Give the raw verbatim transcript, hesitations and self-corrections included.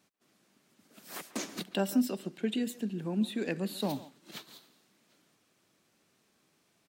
Dozens of the prettiest little homes you ever saw.